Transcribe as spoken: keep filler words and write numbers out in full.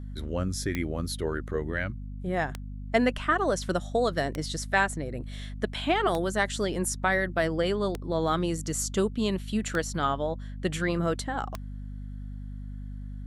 One city, one story program. Yeah. And the catalyst for the whole event is just fascinating. The panel was actually inspired by Leila Lalami's dystopian futurist novel, The Dream Hotel.